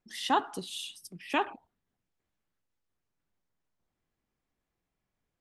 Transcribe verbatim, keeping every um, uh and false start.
chatas, são chatas.